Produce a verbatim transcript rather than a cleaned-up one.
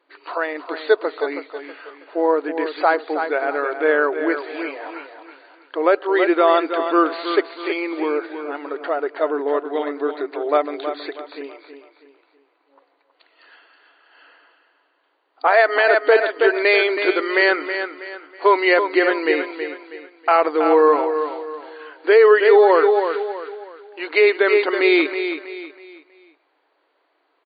praying specifically for the disciples that are there with him. So let's read it on to verse sixteen, where I'm going to try to cover, Lord willing, verses eleven through sixteen. I have manifested your name to the men whom you have given me out of the world. They were yours. You gave them to me.